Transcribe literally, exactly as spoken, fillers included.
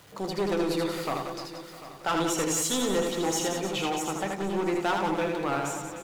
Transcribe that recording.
Conduire de mesures fortes. Parmi celles-ci, une aide financière d'urgence, un pack nouveau d'État en Val d'Oise.